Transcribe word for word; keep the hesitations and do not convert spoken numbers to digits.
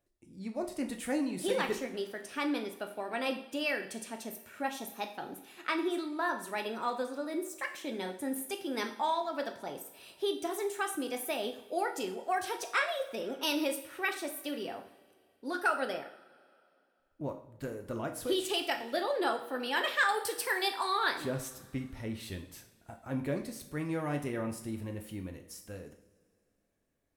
You wanted him to train you so He you lectured could... me for ten minutes before when I dared to touch his precious headphones, and he loves writing all those little instruction notes and sticking them all over the place. He doesn't trust me to say or do or touch anything in his precious studio. Look over there. What, the, the light switch? He taped up a little note for me on how to turn it on. Just be patient. I'm going to spring your idea on Stephen in a few minutes. The